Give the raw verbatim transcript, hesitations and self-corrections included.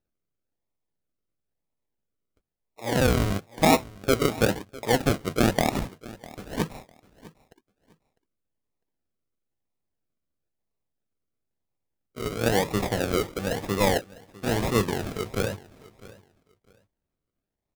对对对，狗腿不对吧？呃，我知道，我知道，我知道，我是龙，对对。